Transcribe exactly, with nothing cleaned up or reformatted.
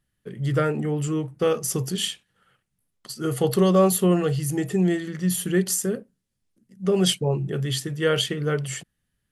Giden yolculukta satış. E, Faturadan sonra hizmetin verildiği süreçse danışman ya da işte diğer şeyler